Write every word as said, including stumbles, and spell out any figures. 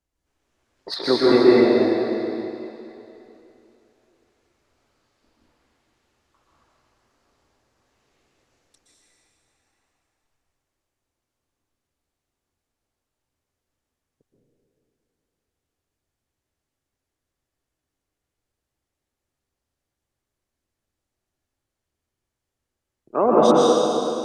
اسلوب اه بس